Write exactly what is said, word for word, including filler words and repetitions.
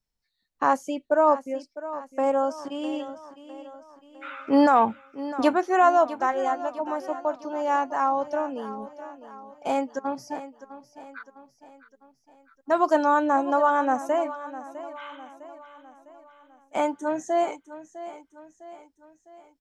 así propios, pero sí, no, yo prefiero adoptar y darle como esa oportunidad a otro niño. Entonces, no, porque no, no, no van a nacer. Entonces,